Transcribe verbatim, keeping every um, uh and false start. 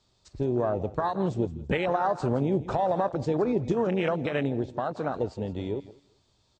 to uh, the problems with bailouts, and when you call them up and say, what are you doing, you don't get any response. They're not listening to you.